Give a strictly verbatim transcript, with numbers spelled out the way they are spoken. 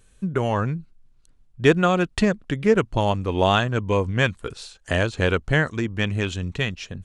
Dorn did not attempt to get upon the line above Memphis, as had apparently been his intention.